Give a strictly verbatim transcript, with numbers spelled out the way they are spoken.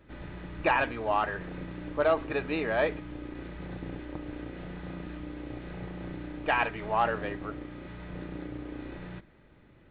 Gotta be water. What else could it be, right? Gotta be water vapor.